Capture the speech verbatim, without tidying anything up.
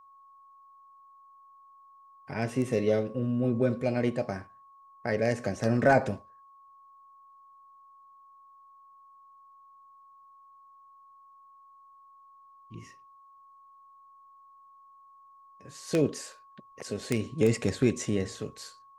Ah, sí, sería un muy buen plan ahorita para ir a descansar un rato. Y Suits, eso sí, yo es que Suits sí es Suits.